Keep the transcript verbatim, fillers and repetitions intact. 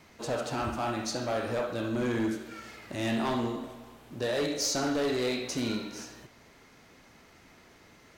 Tough time finding somebody to help them move. And on the eighth, Sunday the eighteenth,